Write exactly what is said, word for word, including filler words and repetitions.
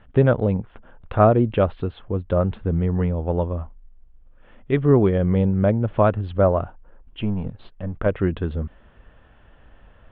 Then at length tardy justice was done to the memory of Oliver. Everywhere men magnified his valour, genius, and patriotism.